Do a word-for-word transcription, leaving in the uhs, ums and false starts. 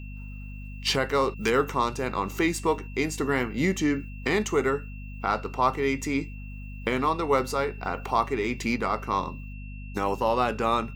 Check out their content on Facebook, Instagram, YouTube, and Twitter at The Pocket AT, and on their website at pocket A T dot com. Now with all that done,